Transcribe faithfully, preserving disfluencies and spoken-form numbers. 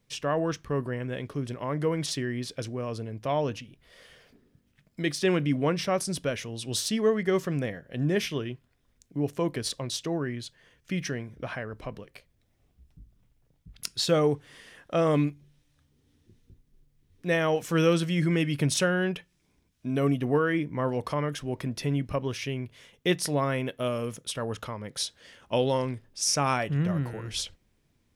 Star Wars program that includes an ongoing series as well as an anthology. Mixed in would be one-shots and specials. We'll see where we go from there. Initially, we will focus on stories featuring the High Republic. So, um, now, for those of you who may be concerned, no need to worry. Marvel Comics will continue publishing its line of Star Wars comics alongside mm. Dark Horse.